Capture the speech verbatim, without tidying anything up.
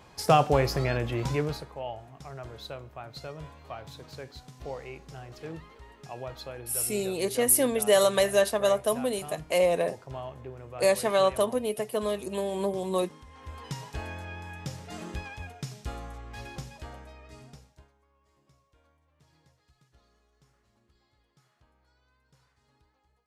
Stop wasting energy. Give us a call. Our number is seven five seven, five six six, four eight nine two. Our website is Sim, eu tinha ciúmes dela, mas eu achava ela tão bonita. Era. Eu achava ela tão bonita que eu não... não, não, não